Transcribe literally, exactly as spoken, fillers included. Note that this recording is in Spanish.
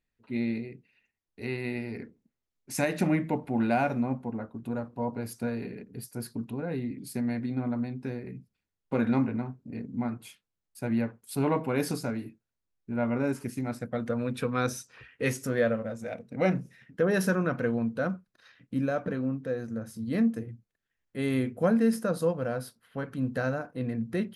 que eh, se ha hecho muy popular, ¿no? Por la cultura pop esta, eh, esta escultura y se me vino a la mente por el nombre, ¿no? Eh, Munch. Sabía, solo por eso sabía. La verdad es que sí me hace falta mucho más estudiar obras de arte. Bueno, te voy a hacer una pregunta y la pregunta es la siguiente. Eh, ¿cuál de estas obras fue pintada en el techo